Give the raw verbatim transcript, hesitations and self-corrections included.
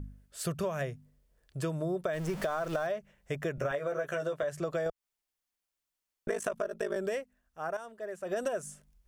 सुठो आहे जो मूं पंहिंजी कार लाइ हिक ड्राइवर रखण जो फ़ैसिलो कयो। वॾे सफ़र ते वेंदे आराम करे सघंदसि।